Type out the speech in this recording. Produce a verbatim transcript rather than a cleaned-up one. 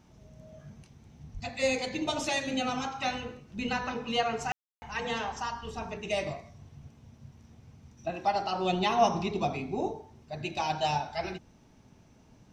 Eh, ketimbang saya menyelamatkan binatang peliharaan saya hanya satu sampai tiga ekor, daripada taruhan nyawa begitu Bapak Ibu, ketika ada karena